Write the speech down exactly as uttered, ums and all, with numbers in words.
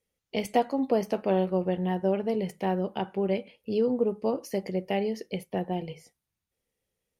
Está compuesto por el gobernador del estado Apure y un grupo secretarios estadales.